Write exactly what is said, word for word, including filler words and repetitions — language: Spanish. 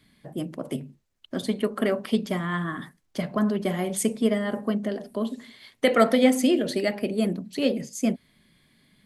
tiempo a ti. Entonces yo creo que ya, ya cuando ya él se quiera dar cuenta de las cosas, de pronto ya sí lo siga queriendo, sí, ella se siente.